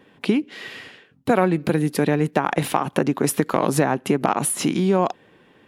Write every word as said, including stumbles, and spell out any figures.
chi, però l'imprenditorialità è fatta di queste cose, alti e bassi. Io